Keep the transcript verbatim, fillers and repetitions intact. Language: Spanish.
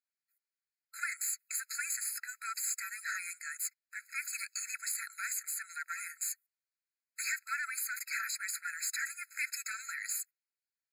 Replace a scoop of stunning high-end goods for fifty to eighty percent less than similar brands. They have buttery soft cashmere sweaters starting at fifty dollars.